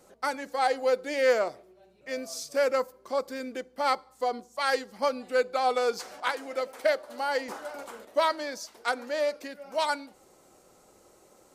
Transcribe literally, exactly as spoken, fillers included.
And if I were there, instead of cutting the pap from five hundred dollars, I would have kept my promise and make it one